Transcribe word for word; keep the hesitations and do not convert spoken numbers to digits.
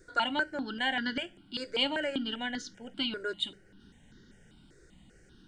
పరమాత్మ ఉన్నారన్నదే ఈ దేవాలయ నిర్మాణ స్ఫూర్తి ఉండొచ్చు.